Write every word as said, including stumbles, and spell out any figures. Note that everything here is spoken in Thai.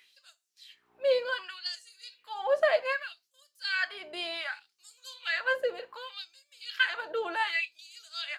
แบบมีเงินดูแลชีวิตกูใส่ให้แบบพูดจาดีๆอ่ะมึงรู้ไหมว่าชีวิตกูมันไม่มีใครมาดูแลอย่างนี้เลย